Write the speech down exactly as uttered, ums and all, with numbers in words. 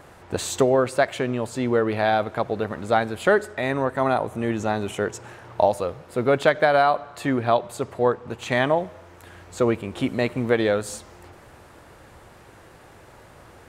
the store section, you'll see where we have a couple different designs of shirts, and we're coming out with new designs of shirts also. So go check that out to help support the channel so we can keep making videos.